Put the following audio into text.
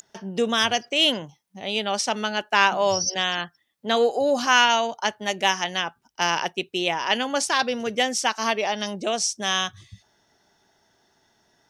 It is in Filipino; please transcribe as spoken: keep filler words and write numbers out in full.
dumarating, you know, sa mga tao Yes. na nauuhaw at naghahanap, ah, Ate Pia. Anong masabi mo diyan sa kaharian ng Diyos na